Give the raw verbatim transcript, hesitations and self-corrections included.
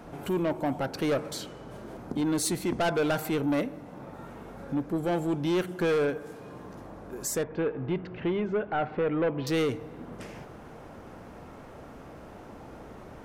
tous nos compatriotes. Il ne suffit pas de l'affirmer. Nous pouvons vous dire que cette dite crise a fait l'objet